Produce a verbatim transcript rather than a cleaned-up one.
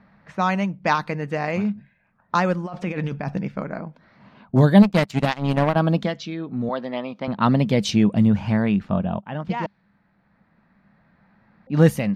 signing back in the day. I would love to get a new Bethany photo. We're going to get you that. And you know what I'm going to get you more than anything? I'm going to get you a new Harry photo. I don't think... Yeah. You... Listen,